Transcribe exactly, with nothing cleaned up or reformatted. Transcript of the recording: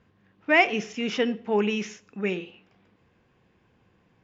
where is Fusionopolis Way?